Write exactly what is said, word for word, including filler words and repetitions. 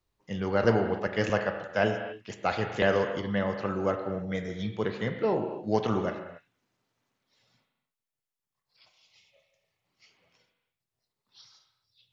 en lugar de Bogotá, que es la capital, que está ajetreado, irme a otro lugar como Medellín, por ejemplo, u otro lugar?